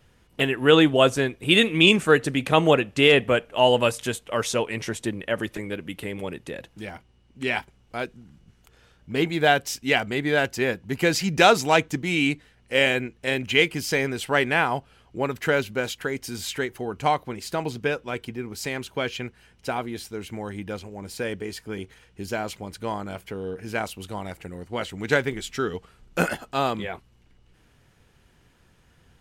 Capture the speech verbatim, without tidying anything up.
And it really wasn't, he didn't mean for it to become what it did, but all of us just are so interested in everything that it became what it did. Yeah. Yeah. Uh, maybe that's, yeah, maybe that's it. Because he does like to be, and and Jake is saying this right now, one of Trev's best traits is straightforward talk. When he stumbles a bit, like he did with Sam's question, it's obvious there's more he doesn't want to say. Basically, his ass once gone after, his ass was gone after Northwestern, which I think is true. um, yeah.